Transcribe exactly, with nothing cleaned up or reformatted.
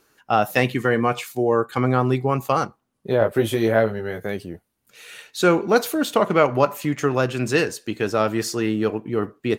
uh, thank you very much for coming on League One Fun. Yeah, I appreciate you having me, man. Thank you. So let's first talk about what Future Legends is, because obviously you'll you'll be